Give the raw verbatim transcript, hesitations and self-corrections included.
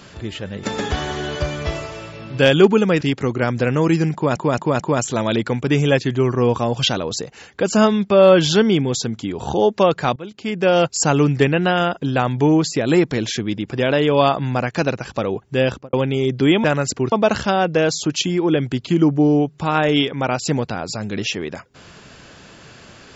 پیشنهی د لوبو لمایتي پروګرام درنو اوریدونکو اکو اکو اکو السلام علیکم. په دې هیله چې جوړ روغ او خوشاله اوسئ. که څه هم په ژمي موسم کې یو، خو په کابل کې د سالون دننه لامبو سیالۍ پیل شوې دي. په دې اړه یوه مرکه درته خپرو. د خپرونې دویم ترانسپورت برخه د سوچي اولمپیکي لوبو پای مراسمو ته ځانګړې شوې ده.